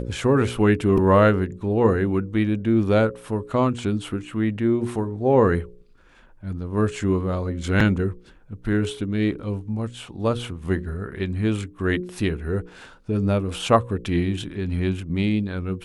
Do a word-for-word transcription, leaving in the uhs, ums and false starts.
The shortest way to arrive at glory would be to do that for conscience which we do for glory, and the virtue of Alexander appears to me of much less vigor in his great theatre than that of Socrates in his mean and